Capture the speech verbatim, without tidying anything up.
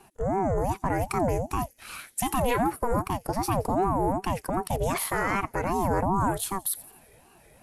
muy esporádicamente. Sí teníamos como que cosas en común, que es como que viajar para llevar workshops.